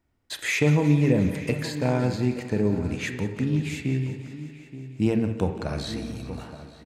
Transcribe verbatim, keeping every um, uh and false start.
s všeho mírem v extázi, kterou když popíši, jen pokazím.